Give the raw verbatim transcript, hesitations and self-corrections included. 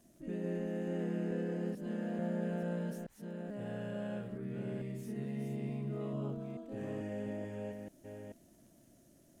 business every single day.